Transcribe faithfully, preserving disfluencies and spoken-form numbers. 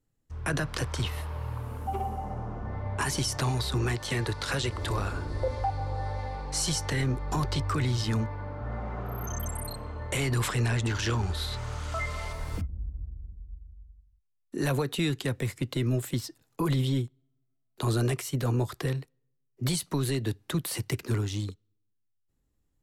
Adaptatif. Assistance au maintien de trajectoire. Système anti-collision. Aide au freinage d'urgence. La voiture qui a percuté mon fils Olivier dans un accident mortel disposait de toutes ces technologies.